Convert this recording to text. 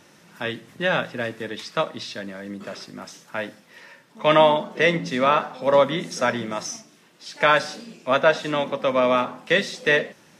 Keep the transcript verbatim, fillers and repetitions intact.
はい、では開いている人一緒にお読みいたします。はい、この天地は滅び去ります。しかし私の言葉は決して